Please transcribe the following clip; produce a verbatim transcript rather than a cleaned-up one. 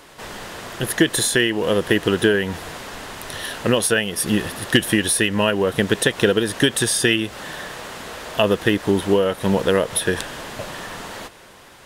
It's good to see what other people are doing. I'm not saying it's good for you to see my work in particular, but it's good to see other people's work and what they're up to.